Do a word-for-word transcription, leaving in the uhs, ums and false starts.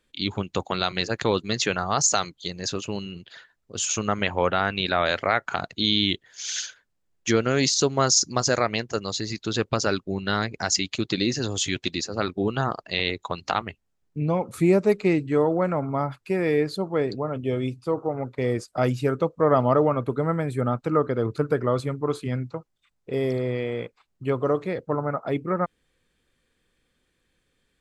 y junto con la mesa que vos mencionabas, también eso es un, eso es una mejora ni la berraca. Y yo no he visto más, más herramientas, no sé si tú sepas alguna así que utilices o si utilizas alguna, eh, contame. No, fíjate que yo, bueno, más que de eso, pues, bueno, yo he visto como que es- hay ciertos programadores, bueno, tú que me mencionaste lo que te gusta el teclado cien por ciento, eh, yo creo que por lo menos hay programadores